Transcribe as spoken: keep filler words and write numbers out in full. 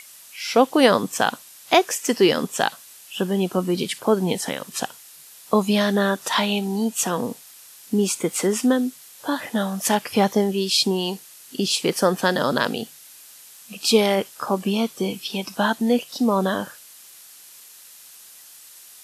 szokująca, ekscytująca, żeby nie powiedzieć podniecająca, owiana tajemnicą, mistycyzmem, pachnąca kwiatem wiśni i świecąca neonami, gdzie kobiety w jedwabnych kimonach